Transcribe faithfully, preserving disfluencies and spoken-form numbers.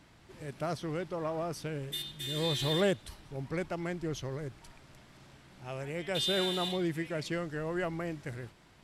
está sujeto a la base de obsoleto, completamente obsoleto. Habría que hacer una modificación que obviamente